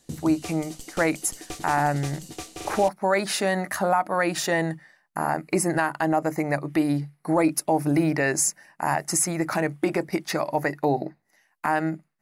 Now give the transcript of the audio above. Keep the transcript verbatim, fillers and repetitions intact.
We can create um, cooperation, collaboration. Um, isn't that another thing that would be great of leaders uh, to see the kind of bigger picture of it all? Um,